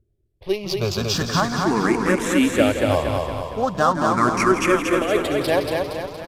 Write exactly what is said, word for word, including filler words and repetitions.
Please visit Shekinah Glory F C dot com or download our church app from iTunes app.